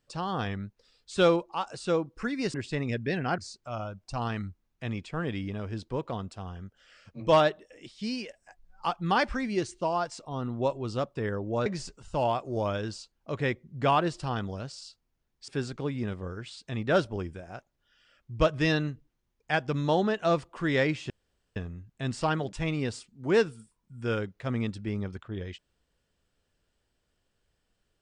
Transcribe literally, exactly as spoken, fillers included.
time. So, uh, so previous understanding had been, and I've uh, time and eternity, you know, his book on time, mm-hmm. but he, uh, my previous thoughts on what was up there was thought was, okay, God is timeless, physical universe, and he does believe that. But then at the moment of creation and simultaneous with the coming into being of the creation,